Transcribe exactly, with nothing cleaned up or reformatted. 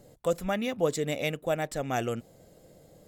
Koth manie boche ne en kwan atamalo